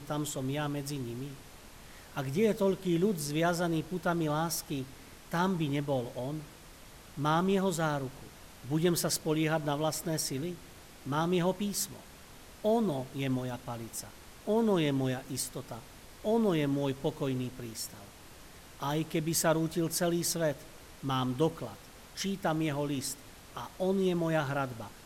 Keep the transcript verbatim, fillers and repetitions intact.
tam som ja medzi nimi. A kde je toľký ľud zviazaný putami lásky, tam by nebol on. Mám jeho záruku. Budem sa spoliehať na vlastné sily? Mám jeho písmo. Ono je moja palica. Ono je moja istota. Ono je môj pokojný prístav. Aj keby sa rútil celý svet, mám doklad. Čítam jeho list a on je moja hradba.